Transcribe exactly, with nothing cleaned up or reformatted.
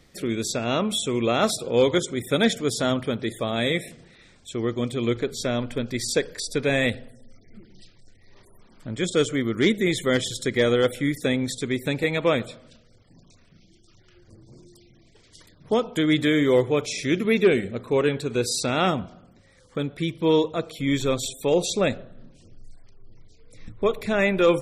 through the Psalms. So last August we finished with Psalm twenty-five, so we're going to look at Psalm twenty-six today. And just as we would read these verses together, a few things to be thinking about. What do we do, or what should we do, according to this psalm, when people accuse us falsely? What kind of